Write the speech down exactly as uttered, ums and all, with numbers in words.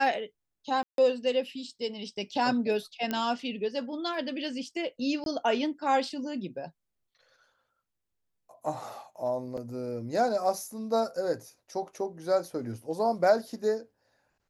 kem gözlere fiş denir, işte kem göz, kenafir göze. Bunlar da biraz işte evil eye'ın karşılığı gibi. Ah, anladım. Yani aslında evet, çok çok güzel söylüyorsun. O zaman belki de